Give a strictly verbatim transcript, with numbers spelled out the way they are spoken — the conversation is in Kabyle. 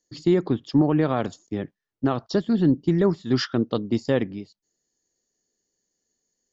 tikti akked tmuɣli ɣer deffir, neɣ d tatut n tilawt d uckenṭeḍ di targit.